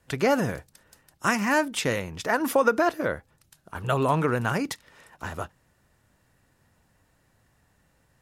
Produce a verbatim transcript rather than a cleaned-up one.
together. I have changed, and for the better. I'm no longer a knight. I have a